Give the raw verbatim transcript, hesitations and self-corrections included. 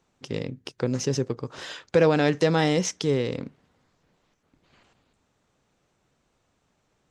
que, que conocí hace poco. Pero bueno, el tema es que